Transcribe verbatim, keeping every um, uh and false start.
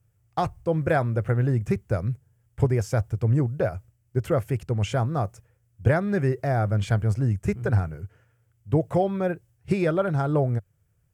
att de brände Premier League-titeln på det sättet de gjorde, det tror jag fick dem att känna att bränner vi även Champions League-titeln här nu, då kommer hela den här långa